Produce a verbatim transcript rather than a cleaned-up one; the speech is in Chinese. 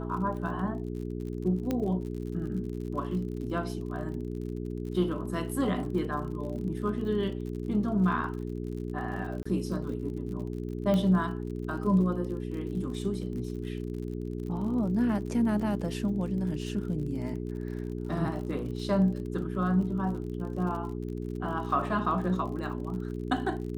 划划船、徒步，嗯，我是比较喜欢这种在自然界当中，你说是运动吧，呃，可以算作一个运动，但是呢，呃，更多的就是一种休闲的形式。哦，那加拿大的生活真的很适合你哎。呃，对，山怎么说？那句话怎么说？叫呃，好山好水好无聊吗？